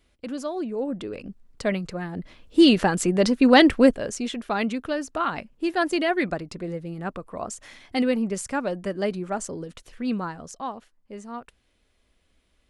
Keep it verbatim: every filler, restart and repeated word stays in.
It was all your doing. Turning to Anne, he fancied that if you went with us he should find you close by. He fancied everybody to be living in Uppercross, and when he discovered that Lady Russell lived three miles off, his heart